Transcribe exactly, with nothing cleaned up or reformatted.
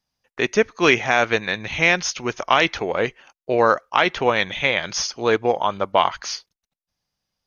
They typically have an "Enhanced with EyeToy" or "EyeToy Enhanced" label on the box.